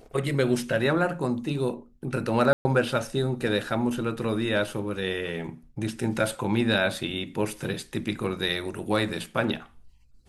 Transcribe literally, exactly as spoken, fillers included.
Oye, me gustaría hablar contigo, retomar la conversación que dejamos el otro día sobre distintas comidas y postres típicos de Uruguay y de España.